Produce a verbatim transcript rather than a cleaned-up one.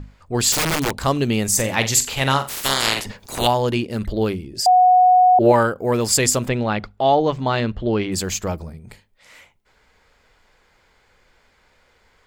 where someone will come to me and say, I just cannot find quality employees. Or or they'll say something like, all of my employees are struggling.